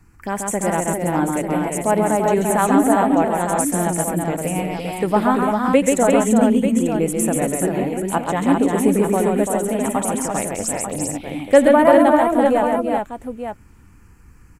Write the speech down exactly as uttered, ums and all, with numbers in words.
Cast अगर आप इस्तेमाल करते हैं, स्पॉटिफाई जियो साउंड का पॉडकास्ट सुनना पसंद करते हैं तो वहाँ बिग स्टोरीज हिंदी की प्लेलिस्ट अवेलेबल है। आप चाहें तो उसे भी फॉलो कर सकते हैं और सब्सक्राइब कर सकते हैं। कल दोबारा मुलाकात होगी।